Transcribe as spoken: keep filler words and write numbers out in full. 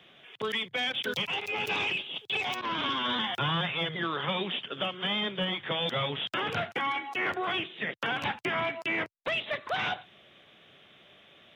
Fruity bastard. I am your host, the man they call Ghost. I'm a goddamn racist. I'm a goddamn piece of crap.